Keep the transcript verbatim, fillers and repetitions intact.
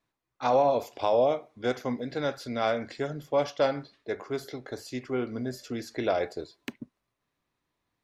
Hour of Power wird vom internationalen Kirchenvorstand der Crystal Cathedral Ministries geleitet.